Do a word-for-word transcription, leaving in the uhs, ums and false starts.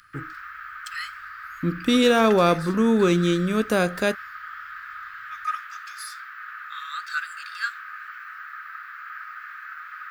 mpira wa blue wenye nyota kati.